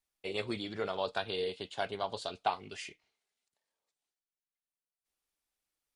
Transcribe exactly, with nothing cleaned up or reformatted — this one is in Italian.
in equilibrio una volta che, che ci arrivavo saltandoci.